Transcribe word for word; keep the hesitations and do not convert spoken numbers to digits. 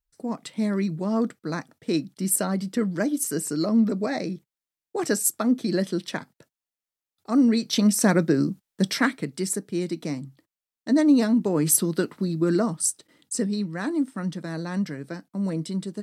squat, hairy, wild black pig decided to race us along the way. What a spunky little chap. On reaching Saraboo, the track had disappeared again, and then a young boy saw that we were lost, so he ran in front of our Land Rover and went into the